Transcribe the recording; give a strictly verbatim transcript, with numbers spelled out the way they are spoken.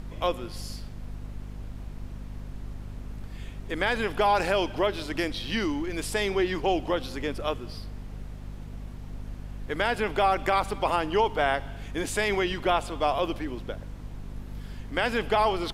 others. Imagine if God held grudges against you in the same way you hold grudges against others. Imagine if God gossiped behind your back in the same way you gossip about other people's back. Imagine if God was as